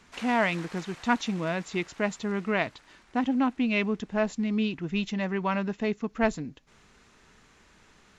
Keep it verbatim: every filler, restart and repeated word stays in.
Caring because with touching words he expressed a regret, that of not being able to personally meet with each and every one of the faithful present.